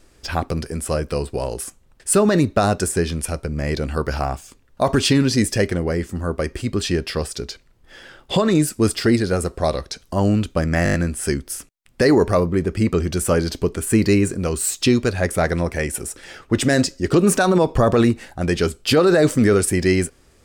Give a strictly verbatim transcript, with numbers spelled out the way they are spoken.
happened inside those walls. So many bad decisions had been made on her behalf. Opportunities taken away from her by people she had trusted. Honey's was treated as a product owned by men in suits. They were probably the people who decided to put the C Ds in those stupid hexagonal cases, which meant you couldn't stand them up properly and they just jutted out from the other C Ds